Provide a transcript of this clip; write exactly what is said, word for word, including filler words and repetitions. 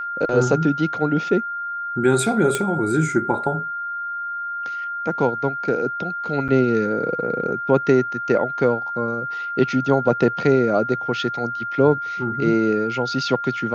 Euh, ça te Mhm. dit qu'on le fait? Bien sûr, bien sûr, vas-y, je suis partant. D'accord, donc euh, tant qu'on est, euh, toi, tu es encore euh, étudiant, bah, tu es prêt à décrocher ton diplôme Mhm. et euh, j'en suis sûr que tu vas